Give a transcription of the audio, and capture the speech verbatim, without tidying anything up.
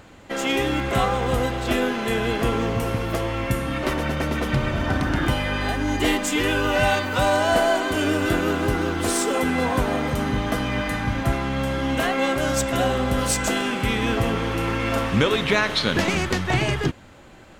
Millie Jackson. Baby, baby.